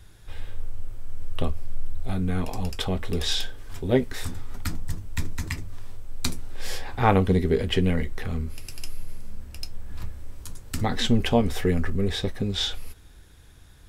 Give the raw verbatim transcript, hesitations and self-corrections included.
Done. And now I'll title this length, and I'm going to give it a generic um, maximum time of three hundred milliseconds.